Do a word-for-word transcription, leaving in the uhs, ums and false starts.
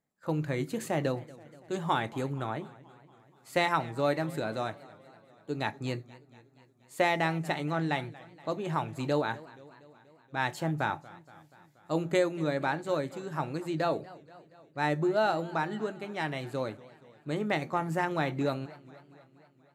Không thấy chiếc xe đâu. Tôi hỏi thì ông nói xe hỏng rồi, đem sửa rồi. Tôi ngạc nhiên. Xe đang chạy ngon lành, có bị hỏng gì đâu ạ? À? Bà chen vào. Ông kêu người bán rồi chứ hỏng cái gì đâu. Vài bữa ông bán luôn cái nhà này rồi. Mấy mẹ con ra ngoài đường